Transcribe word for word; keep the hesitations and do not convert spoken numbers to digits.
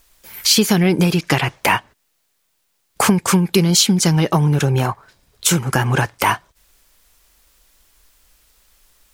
시선을 내리깔았다. 쿵쿵 뛰는 심장을 억누르며 준우가 물었다.